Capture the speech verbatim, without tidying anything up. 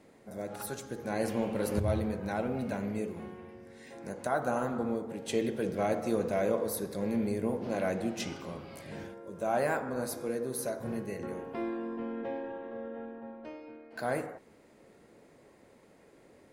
dva tisoč petnajst bomo praznovali Mednarodni dan miru. Na ta dan bomo pričeli predvajati oddajo o svetovnem miru na Radiu Čiko. Oddaja bo na sporedu vsako nedeljo. Kaj?